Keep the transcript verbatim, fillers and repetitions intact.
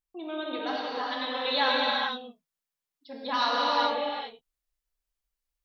นี่มันหยุดราชการหรือยังหยุดยาวด้วย